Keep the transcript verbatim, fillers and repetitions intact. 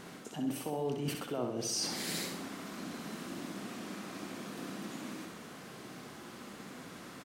and four-leaf clovers.